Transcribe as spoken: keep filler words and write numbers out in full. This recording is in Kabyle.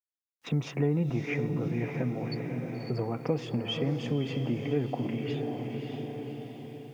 Ttmeslayen-d ikcem deg yir tamurt, d waṭas n ussan s wayes i d-yekla deg ul-is.